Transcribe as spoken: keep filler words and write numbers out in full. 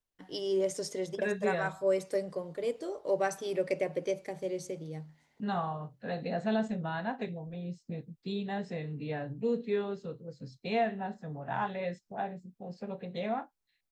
y estos tres días Tres días. trabajo esto en concreto o vas y lo que te apetezca hacer ese día? No, tres días a la semana tengo mis, mis rutinas, en días glúteos, otros sus piernas, femorales, cuádriceps, todo eso lo que lleva.